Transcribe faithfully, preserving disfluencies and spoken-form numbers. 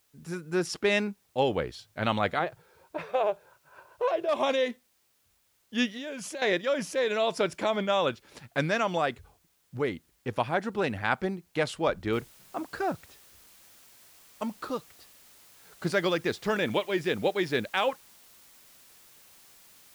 the, the spin always. And I'm like, I, I know, honey. You, you say it. You always say it, and also it's common knowledge. And then I'm like, wait, if a hydroplane happened, guess what, dude? I'm cooked. I'm cooked. Because I go like this. Turn in. What way's in? What way's in? Out.